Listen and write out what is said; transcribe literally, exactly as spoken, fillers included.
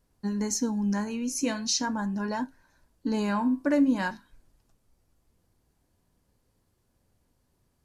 de Segunda División llamándola León Premier.